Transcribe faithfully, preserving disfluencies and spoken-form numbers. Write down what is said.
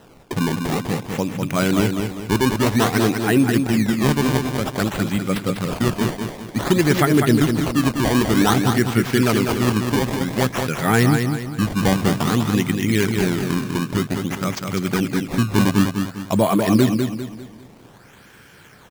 von Teilnehmen wird uns noch mal einen Einblick in die das Ganze sieht, was da passiert ist. Ich finde, wir fangen mit dem wichtigsten besonderen NATO-Gipfel Finnland und Schweden jetzt rein. Diesen waren für wahnsinnige Dinge im türkischen Staatspräsidenten. Aber am Ende